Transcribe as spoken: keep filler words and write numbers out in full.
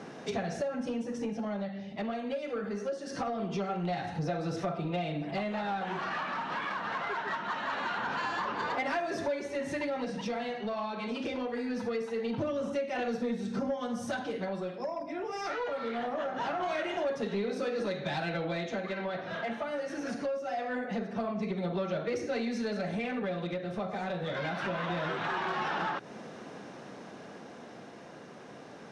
kind of seventeen, sixteen, somewhere in there. And my neighbor, his, let's just call him John Neff, because that was his fucking name. And, um, and I was wasted, sitting on this giant log, and he came over, he was wasted, and he pulled his dick out of his face, just, come on, suck it. And I was like, oh, get away, you know, I don't know, I didn't know what to do, so I just like batted away, tried to get him away. And finally, this is as close as I ever have come to giving a blowjob. Basically, I used it as a handrail to get the fuck out of there, that's what I did.